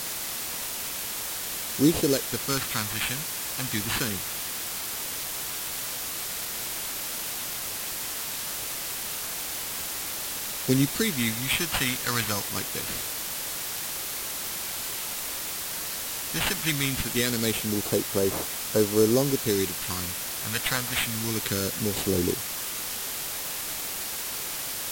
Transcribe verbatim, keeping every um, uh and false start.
Reselect the first transition and do the same. When you preview, you should see a result like this. This simply means that the animation will take place over a longer period of time and the transition will occur more slowly.